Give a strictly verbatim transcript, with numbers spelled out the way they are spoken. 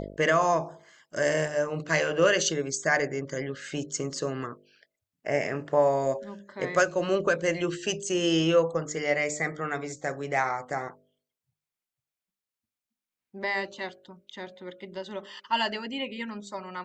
però eh, un paio d'ore ci devi stare dentro agli Uffizi, insomma, è un po'... Ok. E poi comunque per gli Uffizi io consiglierei sempre una visita guidata. Beh, certo, certo, perché da solo... Allora, devo dire che io non sono una